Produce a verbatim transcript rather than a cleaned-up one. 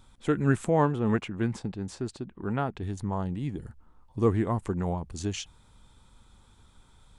Certain reforms on which Vincent insisted were not to his mind either, although he offered no opposition.